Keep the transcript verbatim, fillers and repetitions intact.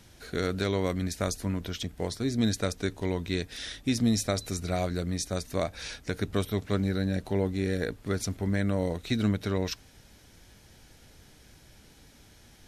delova Ministarstva unutrašnjih posla, iz Ministarstva ekologije, iz Ministarstva zdravlja, Ministarstva dakle, prostornog planiranja, ekologije, već sam pomenuo hidrometeorološko